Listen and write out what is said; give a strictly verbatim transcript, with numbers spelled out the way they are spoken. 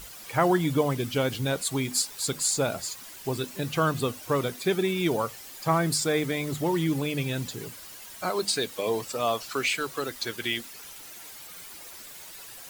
how are you going to judge NetSuite's success? Was it in terms of productivity or time savings? What were you leaning into? I would say both. Uh, for sure, productivity.